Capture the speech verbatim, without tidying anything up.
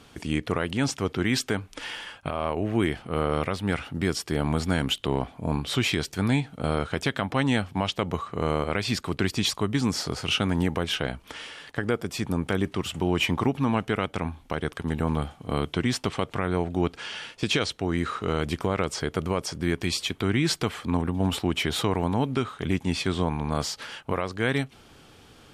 И турагентства, туристы. Увы, размер бедствия, мы знаем, что он существенный, хотя компания в масштабах российского туристического бизнеса совершенно небольшая. Когда-то действительно Натали Турс был очень крупным оператором, порядка миллиона туристов отправлял в год. Сейчас по их декларации это двадцать две тысячи туристов, но в любом случае сорван отдых, летний сезон у нас в разгаре.